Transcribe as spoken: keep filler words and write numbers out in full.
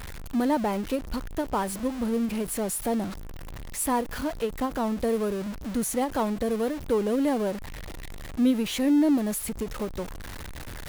मला बँकेत फक्त पासबुक भरून घ्यायचं असताना सारखं एका काउंटरवरून दुसऱ्या काउंटरवर टोलवल्यावर मी विषण्ण मनस्थितीत होतो.